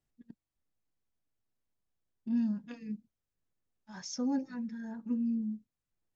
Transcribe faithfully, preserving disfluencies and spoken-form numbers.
うん、うん。あ、そうなんだ。うん。